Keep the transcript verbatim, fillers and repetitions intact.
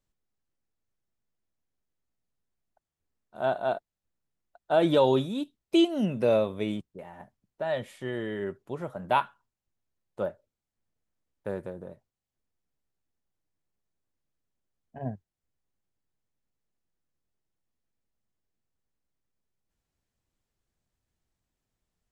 呃呃呃，有一定的危险，但是不是很大。对对对对。嗯，